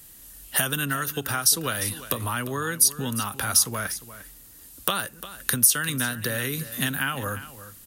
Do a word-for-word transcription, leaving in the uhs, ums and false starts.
Heaven and earth will pass away, but my words will not pass away. But concerning that day and hour,